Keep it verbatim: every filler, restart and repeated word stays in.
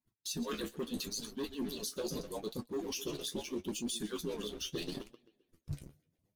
Сегодня в ходе этих заявлений мне сказано много такого, что заслуживает очень серьезного размышления.